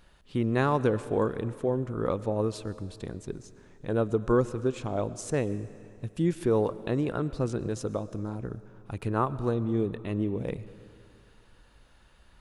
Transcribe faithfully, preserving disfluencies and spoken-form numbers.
He now therefore informed her of all the circumstances, and of the birth of the child, saying, "If you feel any unpleasantness about the matter, I cannot blame you in any way."